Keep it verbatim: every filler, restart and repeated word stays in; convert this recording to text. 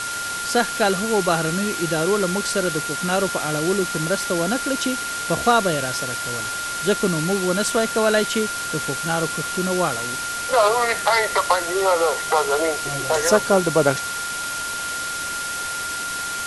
سږکال هغو بهرنیو ادارو له موږ سره د کوکنارو په اړولو کې مرسته ونه کړه چې پخوا به یې راسره کوله، ځکه نو موږ ونه سوای کولی چې د کوکنارو کښتونه واړوو. سږکال د بدخشان